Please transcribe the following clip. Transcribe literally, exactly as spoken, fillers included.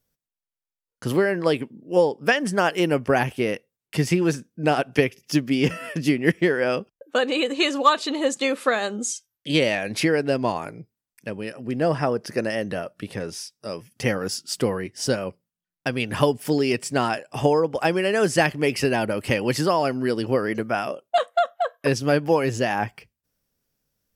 Because we're in like, well, Ven's not in a bracket because he was not picked to be a junior hero. But he he's watching his new friends. Yeah, and cheering them on. And we we know how it's going to end up because of Tara's story. So, I mean, hopefully it's not horrible. I mean, I know Zach makes it out okay, which is all I'm really worried about. It's my boy Zach.